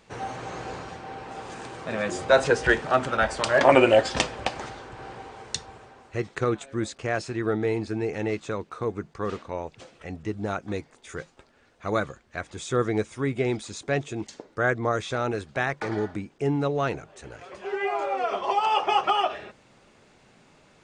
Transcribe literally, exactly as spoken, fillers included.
Anyways, that's history. On to the next one, right? On to the next. Head coach Bruce Cassidy remains in the N H L COVID protocol and did not make the trip. However, after serving a three-game suspension, Brad Marchand is back and will be in the lineup tonight.